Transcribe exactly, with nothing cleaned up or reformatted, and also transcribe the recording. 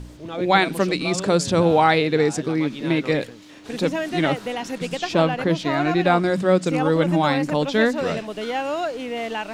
went from the East Coast to Hawaii to basically make it, to, you know, shove Christianity down their throats and ruin Hawaiian culture. Right.